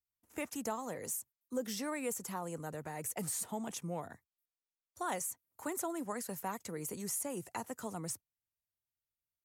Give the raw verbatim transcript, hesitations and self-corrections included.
fifty dollars, luxurious Italian leather bags, and so much more. Plus, Quince only works with factories that use safe, ethical, and responsible